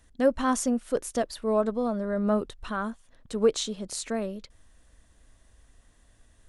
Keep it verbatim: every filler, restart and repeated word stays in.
No passing footsteps were audible on the remote path to which she had strayed.